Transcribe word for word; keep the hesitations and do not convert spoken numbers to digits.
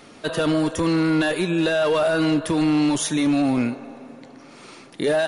تموتن إلا وأنتم مسلمون. يا